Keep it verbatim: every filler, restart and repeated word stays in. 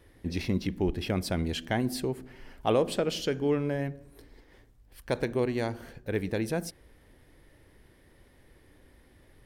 dziesięć i pół tysiąca mieszkańców, ale obszar szczególny w kategoriach rewitalizacji.